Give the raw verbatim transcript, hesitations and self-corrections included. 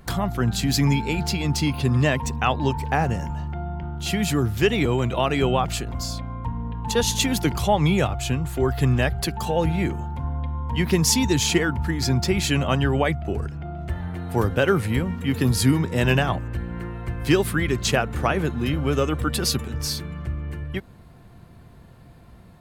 conference using the A T and T Connect Outlook add-in. Choose your video and audio options. Just choose the Call Me option for Connect to call you. You can see the shared presentation on your whiteboard. For a better view, you can zoom in and out. Feel free to chat privately with other participants.